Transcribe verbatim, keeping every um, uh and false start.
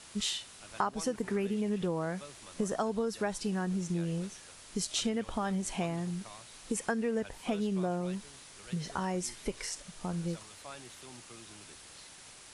opposite the grating in the door, his elbows resting on his knees, his chin upon his hand, his underlip hanging low, and his eyes fixed upon Vic.